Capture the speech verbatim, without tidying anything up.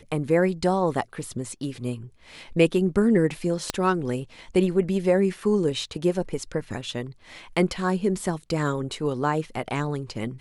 and very dull that Christmas evening, making Bernard feel strongly that he would be very foolish to give up his profession and tie himself down to a life at Allington,